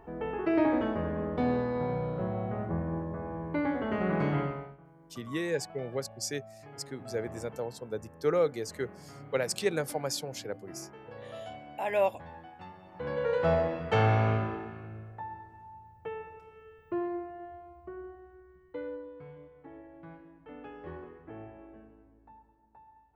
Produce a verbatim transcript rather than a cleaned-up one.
Qui est lié? Est-ce qu'on voit ce que c'est? Est-ce que vous avez des interventions d'addictologues? Est-ce que voilà, est-ce qu'il y a de l'information chez la police? Alors